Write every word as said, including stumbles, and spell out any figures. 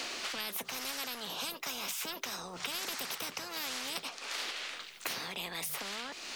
わずかながらに変化や進化を受け入れてきたとはいえ、これはそう